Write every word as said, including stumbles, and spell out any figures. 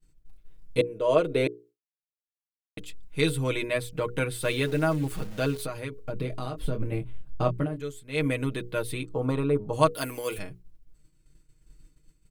ਇੰਦੌਰ ਦੇ ਵਿੱਚ his ਹੋਲੀਨੈਸ doctor Syedna Mufaddal ਸਾਹਿਬ ਅਤੇ ਆਪ ਸਭ ਨੇ ਆਪਣਾ ਜੋ ਸਨੇਹ ਮੈਨੂੰ ਦਿੱਤਾ ਸੀ, ਉਹ ਮੇਰੇ ਲਈ ਬਹੁਤ ਅਨਮੋਲ ਹੈ।